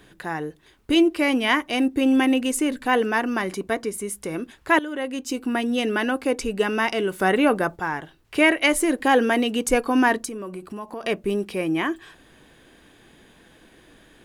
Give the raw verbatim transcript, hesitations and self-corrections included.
Kal. Piny Kenya en piny manigi sirkal mar multi-party system kalure gi chik manyien manoket higa ma eluf ariyo gi apar. Ker e sirkal manigi teko mar timo gik moko e piny Kenya.